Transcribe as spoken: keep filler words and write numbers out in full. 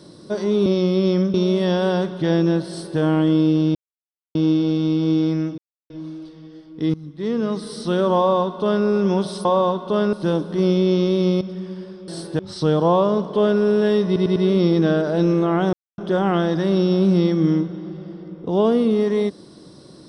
إياك نستعين اهدنا الصراط المستقيم صراط الذين أنعمت عليهم غير